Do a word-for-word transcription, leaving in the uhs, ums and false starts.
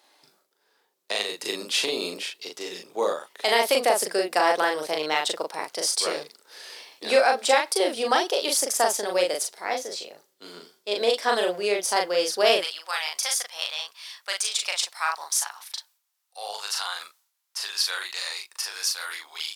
and it didn't change, it didn't work. And I think that's a good guideline with any magical practice, too. Right. Yeah. Your objective, you might get your success in a way that surprises you. Mm-hmm. It may come in a weird, sideways way that you weren't anticipating, but did you get your problem solved? All the time, to this very day, to this very week,